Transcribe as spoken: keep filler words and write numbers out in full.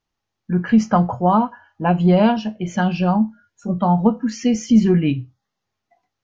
Le Christ en croix, la Vierge et saint Jean sont en repoussé ciselé.